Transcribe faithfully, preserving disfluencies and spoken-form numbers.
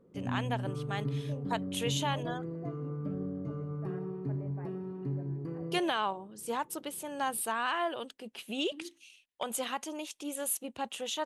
den anderen. Ich meine, Patricia, ne? Von den beiden. Genau, sie hat so ein bisschen nasal und gequiekt und sie hatte nicht dieses, wie Patricia